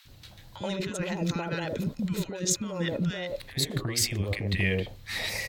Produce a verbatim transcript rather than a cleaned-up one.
Only because I hadn't thought about it before this moment, but... He was a greasy-looking dude.